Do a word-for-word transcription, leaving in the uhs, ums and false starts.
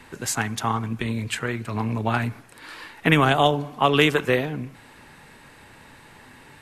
at the same time and being intrigued along the way. Anyway, I'll, I'll leave it there. And